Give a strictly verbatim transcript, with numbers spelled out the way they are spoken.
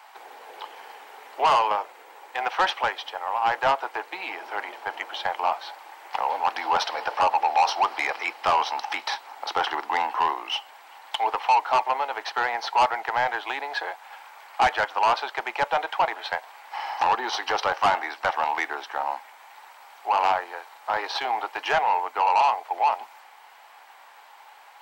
Well, uh, in the first place, General, I doubt that there'd be a thirty to fifty percent loss. Oh, and what do you estimate the probable loss would be at eight thousand feet, especially with green crews? With a full complement of experienced squadron commanders leading, sir, I judge the losses could be kept under twenty percent. Where do you suggest I find these veteran leaders, Colonel? Well, I, uh, I assumed that the General would go along, for one.